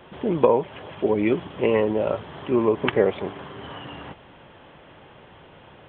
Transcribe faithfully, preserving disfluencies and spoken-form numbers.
in both for you and uh, do a little comparison.